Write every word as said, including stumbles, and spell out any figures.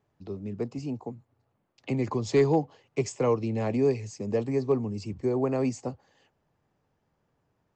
dos mil veinticinco, en el Consejo Extraordinario de Gestión del Riesgo del municipio de Buenavista,